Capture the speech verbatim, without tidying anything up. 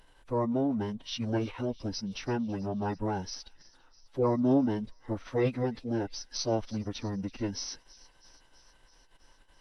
For a moment she lay helpless and trembling on my breast. For a moment her fragrant lips softly returned the kiss.